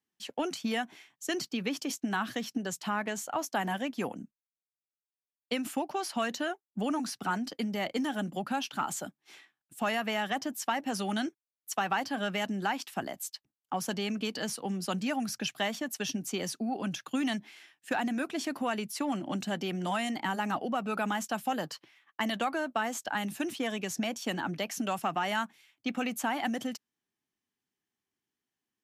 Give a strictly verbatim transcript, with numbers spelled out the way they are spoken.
Und hier sind die wichtigsten Nachrichten des Tages aus deiner Region. Im Fokus heute Wohnungsbrand in der Inneren Brucker Straße. Feuerwehr rettet zwei Personen, zwei weitere werden leicht verletzt. Außerdem geht es um Sondierungsgespräche zwischen C S U und Grünen für eine mögliche Koalition unter dem neuen Erlanger Oberbürgermeister Vollet. Eine Dogge beißt ein fünfjähriges Mädchen am Dexendorfer Weiher. Die Polizei ermittelt